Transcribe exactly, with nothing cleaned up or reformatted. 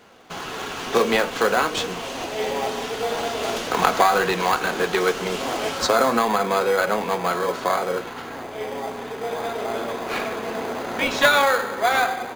put me up for adoption. My father didn't want nothing to do with me. So I don't know my mother. I don't know my real father. Be sure, right?